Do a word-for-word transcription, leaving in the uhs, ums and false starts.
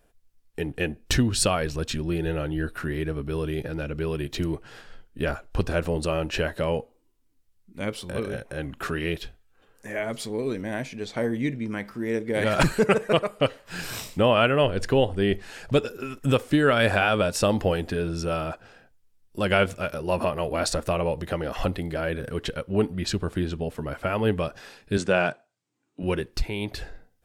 and, and two sides let you lean in on your creative ability and that ability to, yeah, put the headphones on, check out. Absolutely. And, and create. Yeah, absolutely, man. I should just hire you to be my creative guy. Yeah. No, I don't know. It's cool. The, but the, the fear I have at some point is, uh, like I've, I love hunting out west. I've thought about becoming a hunting guide, which wouldn't be super feasible for my family, but is that, would it taint